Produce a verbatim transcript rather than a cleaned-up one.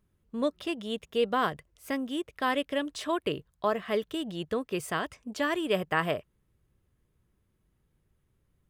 मुख्य गीत के बाद संगीत कार्यक्रम छोटे और हल्के गीतों के साथ जारी रहता है।